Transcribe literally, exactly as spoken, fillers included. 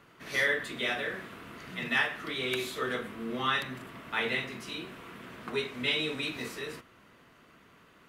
paired together, and that creates sort of one identity with many weaknesses.